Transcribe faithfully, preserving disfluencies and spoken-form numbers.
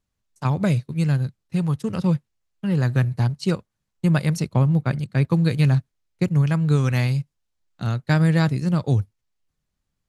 sáu bảy cũng như là thêm một chút nữa thôi. Có thể là gần tám triệu. Nhưng mà em sẽ có một cái những cái công nghệ như là kết nối năm g này, ờ, camera thì rất là ổn.